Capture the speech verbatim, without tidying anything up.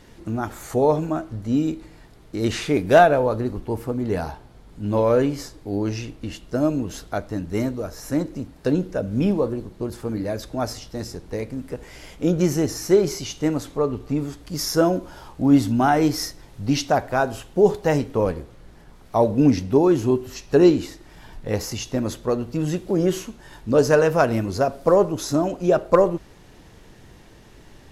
na forma de chegar ao agricultor familiar. Nós, hoje, estamos atendendo a cento e trinta mil agricultores familiares com assistência técnica em dezesseis sistemas produtivos que são os mais destacados por território. Alguns dois, outros três é, sistemas produtivos, e com isso nós elevaremos a produção e a produção.